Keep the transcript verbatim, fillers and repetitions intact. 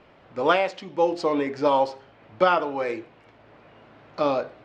The last two bolts on the exhaust, by the way, uh,